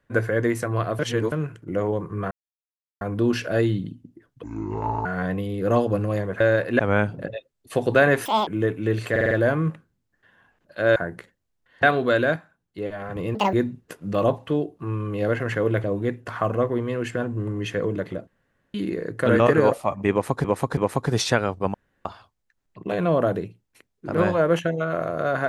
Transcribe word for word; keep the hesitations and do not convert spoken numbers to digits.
الدفاعية دي بيسموها افشل، اللي هو ما عندوش اي يعني رغبة ان هو يعمل آه لا. تمام. فقدان الف- ل- للكلام. آه حاجة لا مبالاة. يعني انت جيت ضربته، مم، يا باشا مش هيقول لك، او جيت تحركه يمين وشمال مش هيقول لك لا. في اللي هو بيبقى كرايتيريا. ف... بيبقى فاقد بيبقى فاقد بيبقى فاقد الشغف بمعنى. الله ينور عليك. اللي هو تمام. يا باشا